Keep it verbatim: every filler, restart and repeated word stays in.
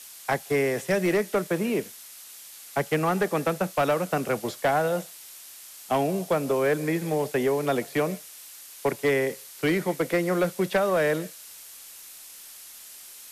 a que sea directo al pedir, a que no ande con tantas palabras tan rebuscadas, aun cuando él mismo se lleva una lección, porque su hijo pequeño lo ha escuchado a él